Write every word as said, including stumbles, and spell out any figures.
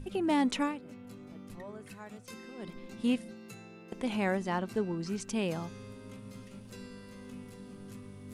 Thinking Man tried it, but pull as hard as he could, he get the hairs out of the Woozy's tail.